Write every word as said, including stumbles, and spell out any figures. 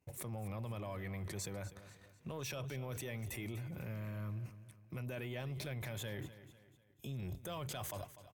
för många av de här lagen, inklusive Norrköping och ett gäng till. Men där det egentligen kanske inte har klaffat